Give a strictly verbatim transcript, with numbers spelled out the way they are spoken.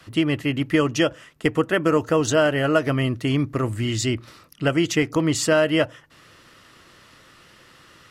centimetri di pioggia che potrebbero causare allagamenti improvvisi. La vice commissaria